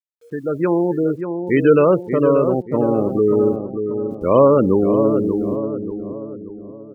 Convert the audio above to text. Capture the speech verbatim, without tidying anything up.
C'est de la viande et de la salade ensemble. Cano.